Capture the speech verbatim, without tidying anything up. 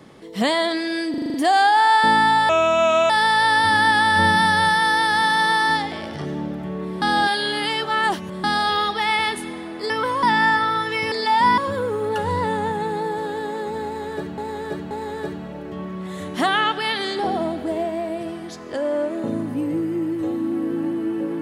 And I, I will always love you, love. I will always love you.